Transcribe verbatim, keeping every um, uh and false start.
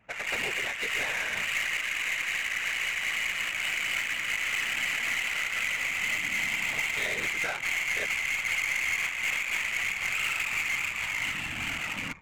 ketemu penyakitnya. Oke, ini sudah sip.